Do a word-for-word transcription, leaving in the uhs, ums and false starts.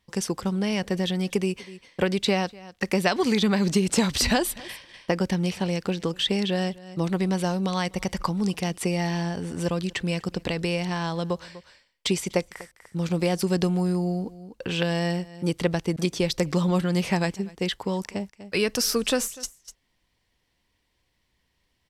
súkromnej a teda, že niekedy rodičia také zabudli, že majú dieťa občas, tak ho tam nechali akož dlhšie, že možno by ma zaujímala aj taká tá komunikácia s rodičmi, ako to prebieha, alebo či si tak možno viac uvedomujú, že netreba tie deti až tak dlho možno nechávať v tej škôlke. Je to súčasť